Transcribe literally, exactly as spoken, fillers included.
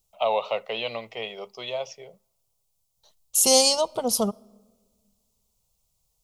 A Oaxaca yo nunca he ido. ¿Tú ya has ido? Sí he ido, pero solo